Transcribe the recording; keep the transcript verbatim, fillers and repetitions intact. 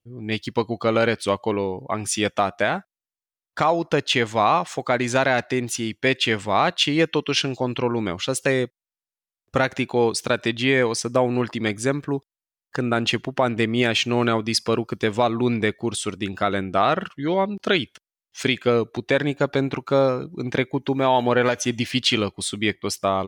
în echipă cu Călărețu, acolo anxietatea, caută ceva, focalizarea atenției pe ceva ce e totuși în controlul meu. Și asta e practic o strategie. O să dau un ultim exemplu. Când a început pandemia și nouă ne-au dispărut câteva luni de cursuri din calendar, eu am trăit frică puternică pentru că în trecutul meu am o relație dificilă cu subiectul ăsta al